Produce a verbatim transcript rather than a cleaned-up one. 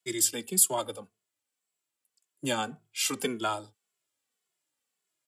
സീരീസിലേക്ക് സ്വാഗതം. ഞാൻ ശ്രുതിൻ ലാൽ.